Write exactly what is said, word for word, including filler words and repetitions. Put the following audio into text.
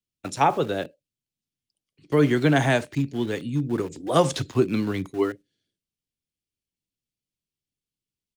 On top of that, bro, you're gonna have people that you would have loved to put in the Marine Corps